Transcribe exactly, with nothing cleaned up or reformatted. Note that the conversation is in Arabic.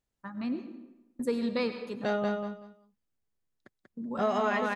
فاهماني؟ زي الباب كده. اه اه اه، و... عرفت